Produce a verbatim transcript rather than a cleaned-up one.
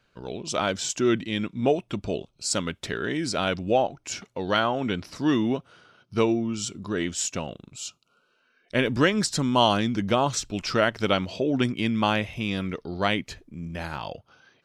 I've stood in multiple cemeteries. I've walked around and through those gravestones. And it brings to mind the gospel tract that I'm holding in my hand right now.